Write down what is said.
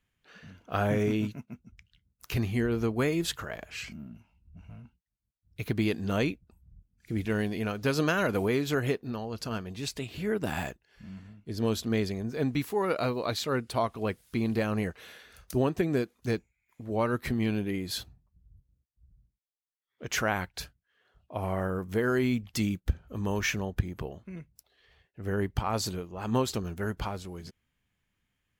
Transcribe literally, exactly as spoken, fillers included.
I can hear the waves crash. Mm-hmm. It could be at night. It could be during, the, you know, it doesn't matter. The waves are hitting all the time. And just to hear that mm-hmm. is the most amazing. And, and before I, I started talking, like being down here, the one thing that, that water communities attract are very deep, emotional people. Mm. Very positive. Most of them in very positive ways.